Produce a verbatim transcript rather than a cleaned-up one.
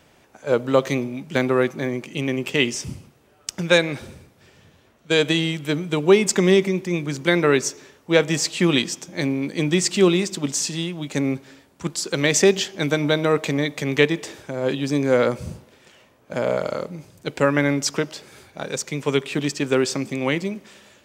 uh, blocking Blender in any, in any case. And then the, the, the, the way it's communicating with Blender is we have this queue list. And in this queue list, we'll see we can put a message, and then Blender can, can get it uh, using a, uh, a permanent script asking for the queue list if there is something waiting.